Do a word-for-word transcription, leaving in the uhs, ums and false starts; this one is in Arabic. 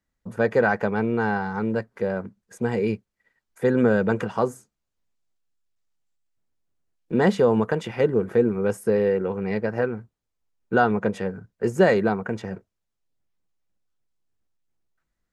فاكر كمان عندك آه، اسمها ايه، فيلم بنك الحظ. ماشي، هو ما كانش حلو الفيلم بس الأغنية كانت حلوة. لا ما كانش حلو ازاي، لا ما كانش حلو.